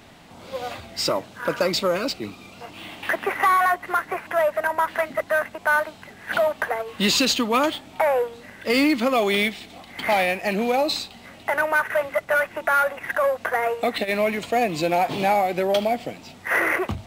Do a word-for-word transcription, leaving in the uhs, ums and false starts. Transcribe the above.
So, but thanks for asking. Could you say hello to my sister Eve and all my friends at Birthday Barley School, please? Your sister what? Eve. Eve? Hello, Eve. Hi, and, and who else? And all my friends at Dorothy Barley School, please. Okay, and all your friends, and I, now they're all my friends.